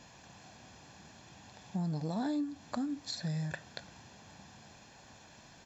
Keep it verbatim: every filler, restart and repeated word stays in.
онлайн концерт